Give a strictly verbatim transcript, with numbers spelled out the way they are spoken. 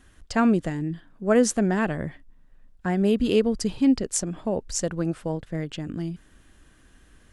"Tell me, then, what is the matter? I may be able to hint at some hope," said Wingfold very gently.